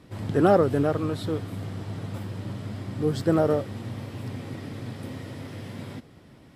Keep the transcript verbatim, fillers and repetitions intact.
Denaro, denaro nisso. Luz denaro.